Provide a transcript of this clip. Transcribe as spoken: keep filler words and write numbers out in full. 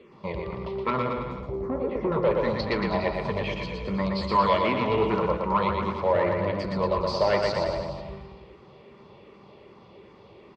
Pretty sure by Thanksgiving I had finished the main story. I needed a little bit of a break before I went to do a lot of side stuff.